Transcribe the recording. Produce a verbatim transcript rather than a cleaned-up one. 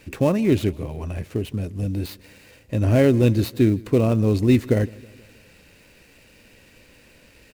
twenty years ago when I first met Lindis and hired Lindis to put on those leaf guards.